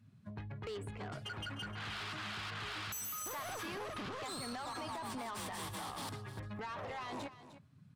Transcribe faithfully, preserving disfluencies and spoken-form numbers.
Base coat. Step two, get your milk makeup nail stencil. Wrap it around your